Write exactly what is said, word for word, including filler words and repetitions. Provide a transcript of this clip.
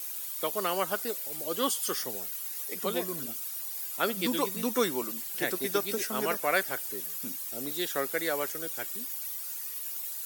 তখন আমার হাতে অজস্র সময়। একটু বলুন না, আমি দুটোই বলুন। আমার পাড়ায় থাকতেন, আমি যে সরকারি আবাসনে থাকি